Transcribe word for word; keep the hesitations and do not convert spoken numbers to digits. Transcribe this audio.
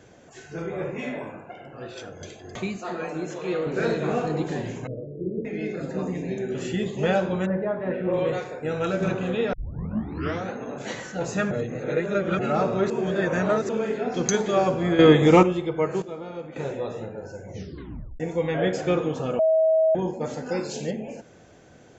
शीश मैं आपको मैंने क्या क्या शुरू में यहाँ अलग रखेंगे आपको इस मुझे देना तो फिर तो आप यूरोलॉजी के पट्टू का मैं भी शायद बात नहीं कर सकते। इनको मैं मिक्स कर दूँ सारा वो कर सकता है जिसने